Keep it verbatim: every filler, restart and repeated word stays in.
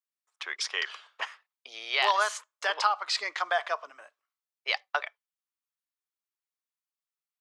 to escape. Yes. Well, that, that topic's going to come back up in a minute. Yeah, okay.